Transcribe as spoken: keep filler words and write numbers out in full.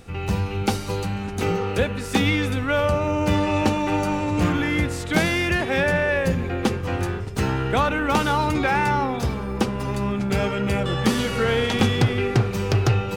If he sees the road leads straight ahead, gotta run on down, never, never be afraid.